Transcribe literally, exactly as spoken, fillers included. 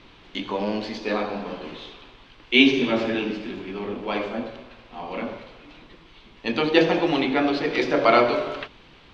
y con un sistema compromiso. Este va a ser el distribuidor Wi-Fi ahora. Entonces ya están comunicándose este aparato